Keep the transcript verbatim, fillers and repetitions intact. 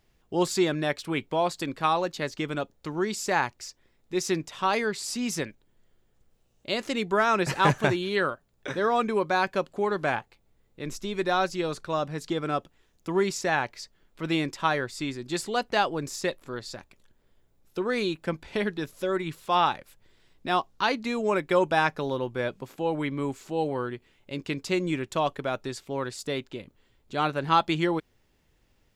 We'll see him next week. Boston College has given up three sacks this entire season. Anthony Brown is out for the year. They're on to a backup quarterback. And Steve Adazio's club has given up three sacks for the entire season. Just let that one sit for a second. Three compared to thirty-five. Now, I do want to go back a little bit before we move forward and continue to talk about this Florida State game. Jonathan Hoppe here with